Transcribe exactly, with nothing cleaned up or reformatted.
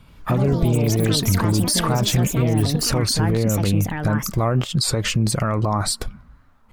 Other behaviors include scratching ears so severely that large sections are lost.